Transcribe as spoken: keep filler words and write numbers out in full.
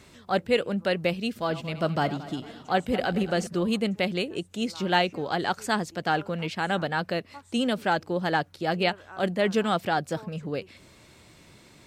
और फिर उन पर बहरी फौज ने बमबारी की। और फिर अभी बस दो ही दिन पहले इक्कीस जुलाई को अल अक्सा अस्पताल को निशाना बनाकर तीन अफराद को हलाक किया गया और दर्जनों अफराद जख्मी हुए।